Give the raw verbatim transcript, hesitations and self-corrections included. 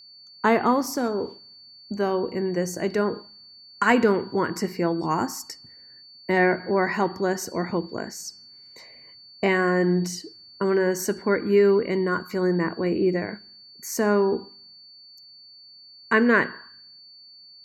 I also, though, in this, I don't, I don't want to feel lost or, or helpless or hopeless. And I want to support you in not feeling that way either. So I'm not